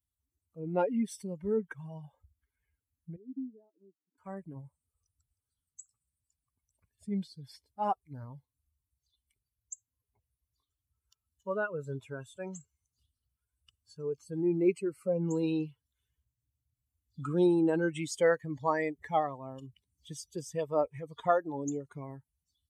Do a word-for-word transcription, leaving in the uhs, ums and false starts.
but I'm not used to the bird call. Maybe that was the cardinal. Seems to stop now. Well, that was interesting. So it's a new nature-friendly, green, Energy Star compliant car alarm. Just, just have a have a cardinal in your car.